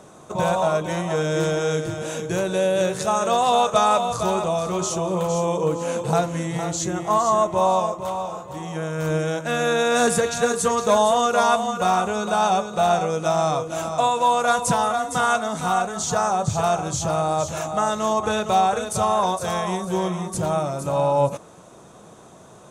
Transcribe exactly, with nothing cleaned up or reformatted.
علیک دل خرابم خدا رو شکر همیشه آبادیه ذکر تو دارم بر لب بر لب آوارتم من هر شب هر شب منو ببر تا عید الطلا